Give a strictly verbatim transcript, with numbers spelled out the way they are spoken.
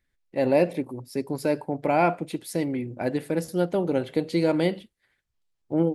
elétrico, você consegue comprar por tipo cem mil. A diferença não é tão grande, porque antigamente um,